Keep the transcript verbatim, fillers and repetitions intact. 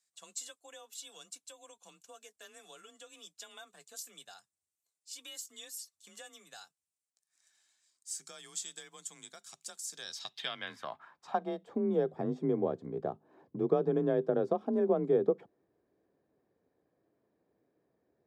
정치적 고려 없이 원칙적으로 검토하겠다는 원론적인 입장만 밝혔습니다. 씨비에스 뉴스 김재환입니다. 스가 요시히데 일본 총리가 갑작스레 사퇴하면서 차기 총리에 관심이 모아집니다. 누가 되느냐에 따라서 한일 관계에도